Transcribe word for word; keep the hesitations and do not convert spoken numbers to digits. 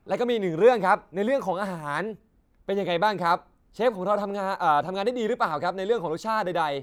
และก็มีหนึ่งเรื่องครับในเรื่องของอาหารเป็นยังไงบ้างครับเชฟของเราทำงานทำงานได้ดีหรือเปล่าครับในเรื่องของรสชาติใด